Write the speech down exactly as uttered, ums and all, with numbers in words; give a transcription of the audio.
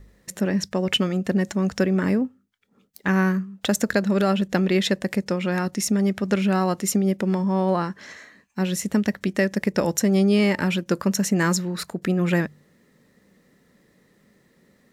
ktoré spoločnom internetovom, ktorý majú. A častokrát hovorila, že tam riešia takéto, že a ty si ma nepodržal a ty si mi nepomohol a, a že si tam tak pýtajú takéto ocenenie a že dokonca si názvú skupinu, že